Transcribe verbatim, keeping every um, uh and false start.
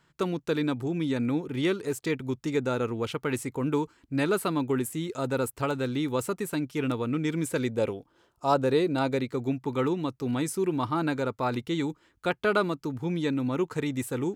ಸುತ್ತಮುತ್ತಲಿನ ಭೂಮಿಯನ್ನು real estate ಗುತ್ತಿಗೆದಾರರು ವಶಪಡಿಸಿಕೊಂಡು, ನೆಲಸಮಗೊಳಿಸಿ ಅದರ ಸ್ಥಳದಲ್ಲಿ ವಸತಿ ಸಂಕೀರ್ಣವನ್ನು ನಿರ್ಮಿಸಲಿದ್ದರು, ಆದರೆ ನಾಗರಿಕ ಗುಂಪುಗಳು ಮತ್ತು ಮೈಸೂರು ಮಹಾನಗರ ಪಾಲಿಕೆಯು ಕಟ್ಟಡ ಮತ್ತು ಭೂಮಿಯನ್ನು ಮರುಖರೀದಿಸಲು